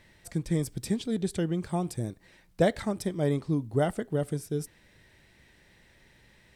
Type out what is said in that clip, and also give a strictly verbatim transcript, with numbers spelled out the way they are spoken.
contains potentially disturbing content. That content might include graphic references,